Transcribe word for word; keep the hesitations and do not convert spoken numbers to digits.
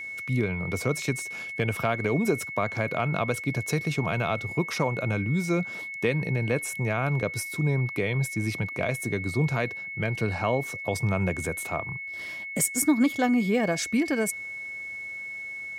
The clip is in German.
spielen. Und das hört sich jetzt wie eine Frage der Umsetzbarkeit an, aber es geht tatsächlich um eine Art Rückschau und Analyse, denn in den letzten Jahren gab es zunehmend Games, die sich mit geistiger Gesundheit, Mental Health, auseinandergesetzt haben. Es ist noch nicht lange her, da spielte das